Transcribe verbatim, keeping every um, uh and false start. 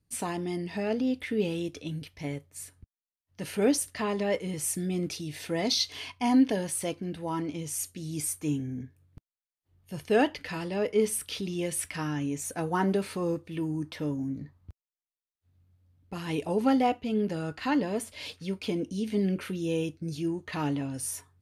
Simon Hurley Create ink pads. The first color is Minty Fresh and the second one is Bee Sting. The third color is Clear Skies, a wonderful blue tone. By overlapping the colors, you can even create new colors.